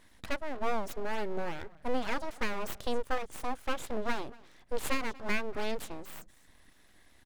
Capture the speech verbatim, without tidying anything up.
cover walls more and more, and the elderflowers came forth so fresh and white, and shot up long branches.